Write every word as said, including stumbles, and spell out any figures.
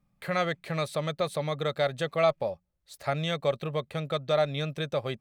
ରକ୍ଷଣାବେକ୍ଷଣ ସମେତ ସମଗ୍ର କାର୍ଯ୍ୟକଳାପ ସ୍ଥାନୀୟ କର୍ତ୍ତୃପକ୍ଷଙ୍କ ଦ୍ୱାରା ନିୟନ୍ତ୍ରିତ ହୋଇଥାଏ ।